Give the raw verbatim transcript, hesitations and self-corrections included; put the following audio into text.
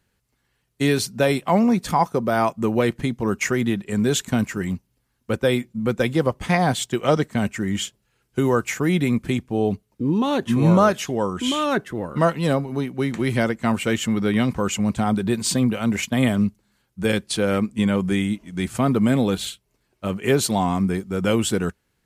is they only talk about the way people are treated in this country, but they but they give a pass to other countries who are treating people much worse. Much worse. Much worse. You know, we, we, we had a conversation with a young person one time that didn't seem to understand that, um, you know, the, the fundamentalists of Islam, the, the those that are